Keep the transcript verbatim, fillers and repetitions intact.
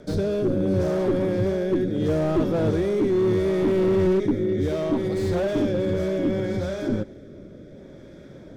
يا غريب يا حسين